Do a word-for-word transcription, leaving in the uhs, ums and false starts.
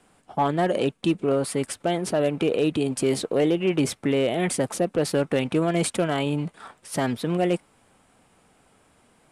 Honor eighty Pro six point seven eight inches O L E D display and success ratio twenty-one is to nine. Samsung Galaxy